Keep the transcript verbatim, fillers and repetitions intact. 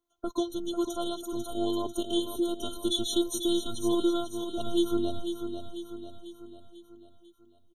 Er komt een nieuwe traject controle op de E veertig tussen Sint-Stevenswoluwe en Heverlee.